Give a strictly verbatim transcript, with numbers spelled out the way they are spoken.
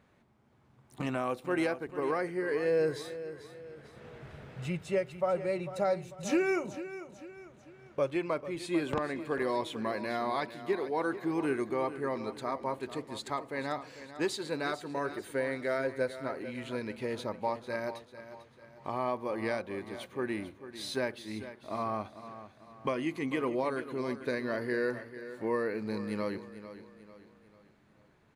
You know, it's pretty you know, epic. It's pretty but right epic, here right is, is G T X five eighty times two. But dude, my P C is running pretty awesome right now. I can get it water cooled. It'll go up here on the top. I'll have to take this top fan out. This is an aftermarket fan, guys. That's not usually in the case. I bought that. Uh, but yeah, dude, it's pretty sexy. Uh, but you can get a water cooling thing right here for it, and then you know. You,